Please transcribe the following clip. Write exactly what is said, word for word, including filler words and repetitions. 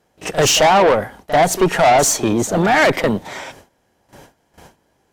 a shower. That's because he's American.